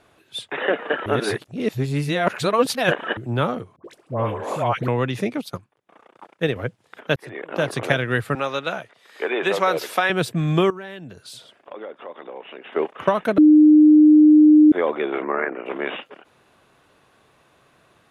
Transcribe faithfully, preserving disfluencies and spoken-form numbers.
Yes, yes, this is the Oxidons now. No. Oh, I can already think of some. Anyway, that's that's a category for another day. It is. This I'll one's famous Mirandas. I'll go crocodiles, thanks, Phil. Crocodile. I think I'll give the Mirandas a miss.